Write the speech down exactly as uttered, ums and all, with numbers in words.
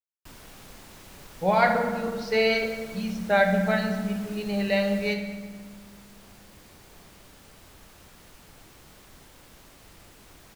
What would you say is the difference between a language?